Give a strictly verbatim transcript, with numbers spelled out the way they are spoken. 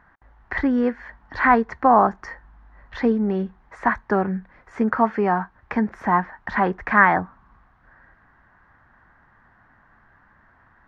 Prif rhaid bod rheini Sadwrn sy'n cofio cyntaf rhaid cael.